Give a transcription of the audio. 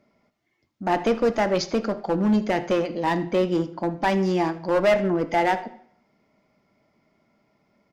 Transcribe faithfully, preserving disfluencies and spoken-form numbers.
Bateko eta besteko komunitate, lantegi, konpainia, gobernu eta erakunde